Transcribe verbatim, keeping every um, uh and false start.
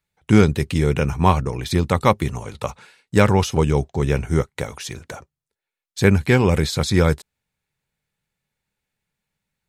työntekijöiden mahdollisilta kapinoilta ja rosvojoukkojen hyökkäyksiltä. Sen kellarissa sijaitsi